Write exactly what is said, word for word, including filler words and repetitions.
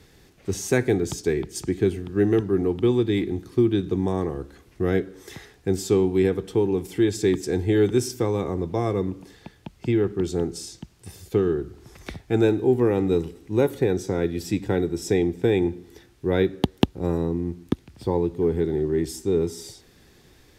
the second estates, because remember, nobility included the monarch, right? And so we have a total of three estates, and here this fella on the bottom, he represents the third. And then over on the left-hand side, you see kind of the same thing, right? Um, so I'll go ahead and erase this.